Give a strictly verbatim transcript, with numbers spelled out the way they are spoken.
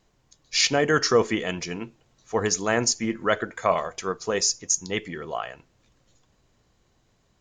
Schneider Trophy engine for his Landspeed record car to replace its Napier Lion.